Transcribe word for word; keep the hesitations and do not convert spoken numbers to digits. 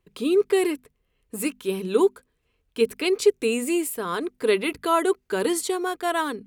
یقین کٔرتھ ز کینٛہہ لوٗکھ کتھ کٔنۍ چھ تیزی سان کریڈٹ کارڈک قرض جمع کران۔